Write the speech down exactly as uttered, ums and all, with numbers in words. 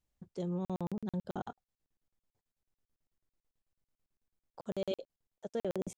ってもなんかこれ例えばで